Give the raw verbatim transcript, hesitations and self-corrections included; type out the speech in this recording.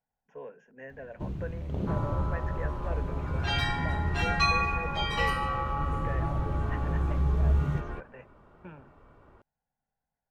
そうですね。だからほんとに、あの、毎月集まる時は、まあ、れ練習半分、月ににかい会うみたいなね、感じですよね。うん。